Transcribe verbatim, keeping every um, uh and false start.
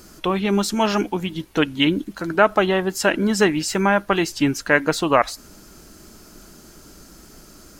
В итоге мы сможем увидеть тот день, когда появится независимое палестинское государство.